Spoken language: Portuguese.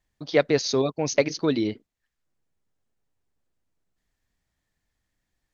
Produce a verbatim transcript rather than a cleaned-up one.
o que a pessoa consegue escolher.